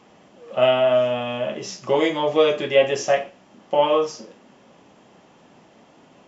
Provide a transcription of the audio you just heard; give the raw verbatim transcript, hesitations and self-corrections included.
uh is going over to the other side, Paul's